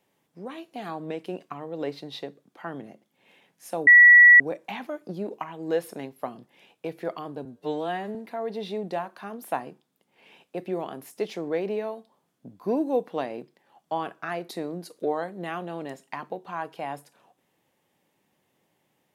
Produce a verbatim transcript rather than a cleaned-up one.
right now making our relationship permanent. So wherever you are listening from, if you're on the blend encourages you dot com site, if you're on Stitcher Radio, Google Play, on iTunes, or now known as Apple Podcasts,